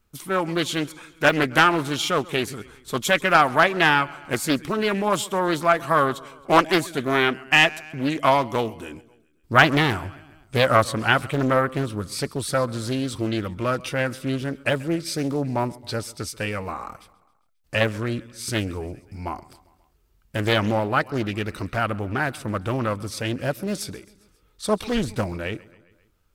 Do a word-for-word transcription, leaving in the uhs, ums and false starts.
fulfill missions that McDonald's is showcasing. So check it out right now and see plenty of more stories like hers on Instagram at We Are Golden. Right now, there are some African Americans with sickle cell disease who need a blood transfusion every single month just to stay alive. Every single month. And they are more likely to get a compatible match from a donor of the same ethnicity. So please donate.